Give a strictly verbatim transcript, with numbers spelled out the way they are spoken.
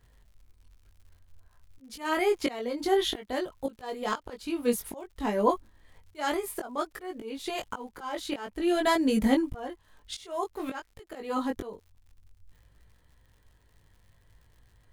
જ્યારે Challenger shuttle ઉતર્યા પછી વિસ્ફોટ થયો ત્યારે સમગ્ર દેશે અવકાશયાત્રીઓના નિધન પર શોક વ્યક્ત કર્યો હતો.